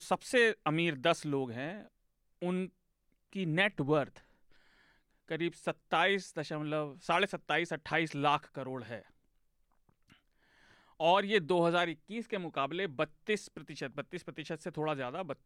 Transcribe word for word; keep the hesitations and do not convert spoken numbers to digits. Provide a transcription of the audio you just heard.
सबसे अमीर दस लोग हैं, उनकी नेट वर्थ करीब सत्ताईस दशमलव साढ़े सत्ताईस अट्ठाईस लाख करोड़ है और ये दो हज़ार इक्कीस के मुकाबले बत्तीस प्रतिशत बत्तीस प्रतिशत से थोड़ा ज़्यादा